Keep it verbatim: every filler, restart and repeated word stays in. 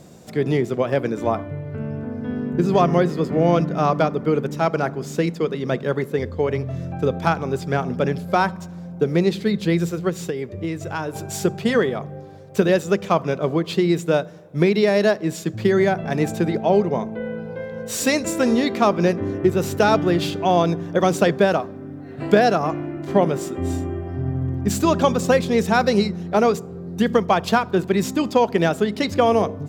It's good news of what heaven is like. This is why Moses was warned uh, about the build of the tabernacle. See to it that you make everything according to the pattern on this mountain. But in fact, the ministry Jesus has received is as superior to theirs as the covenant, of which he is the mediator, is superior, and is to the old one. Since the new covenant is established on, everyone say better, better promises. It's still a conversation he's having. He, I know it's different by chapters, but he's still talking now, so he keeps going on.